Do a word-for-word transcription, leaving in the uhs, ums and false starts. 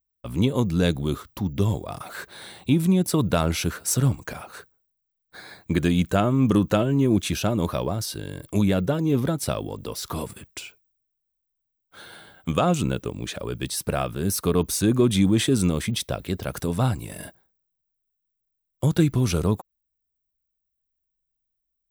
w nieodległych Tudołach i w nieco dalszych Sromkach. Gdy i tam brutalnie uciszano hałasy, ujadanie wracało do Skowycz. Ważne to musiały być sprawy, skoro psy godziły się znosić takie traktowanie. O tej porze roku